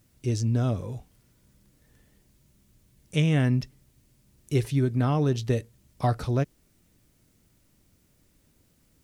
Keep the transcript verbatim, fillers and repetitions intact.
is no. And if you acknowledge that our collective